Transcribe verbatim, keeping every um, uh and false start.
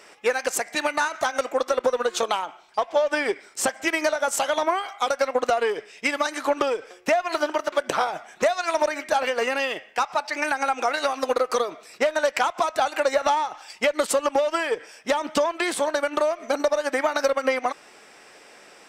எனக்கு சக்தி வேண்டா, தாங்கள் கொடுத்தல் போதும் என்று சொன்னார். அப்போது சக்தி நீங்களாக சகலமா அடக்கணும் கொடுத்தாரு. இது வாங்கி கொண்டு தேவர்கள் துன்புறுத்தப்பட்டார். தேவர்கள் முறையிட்டார்கள், ஏனே காப்பாற்றுங்கள், நாங்கள் நம் கவலையில் வந்து கொண்டிருக்கிறோம், எங்களை காப்பாற்ற ஆள் கிடையாதா என்று சொல்லும் போது யாம் தோன்றி சோழனை வென்றோம். வென்ற பிறகு தெய்வானுகிற பண்ணி